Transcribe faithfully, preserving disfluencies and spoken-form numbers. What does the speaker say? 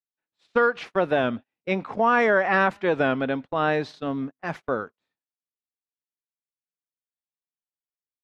search for them, inquire after them. It implies some effort.